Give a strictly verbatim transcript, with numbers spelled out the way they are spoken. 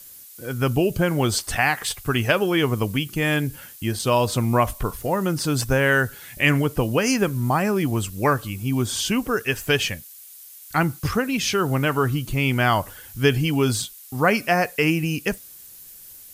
the bullpen was taxed pretty heavily over the weekend. You saw some rough performances there. And with the way that Miley was working, he was super efficient. I'm pretty sure whenever he came out that he was right at eighty, if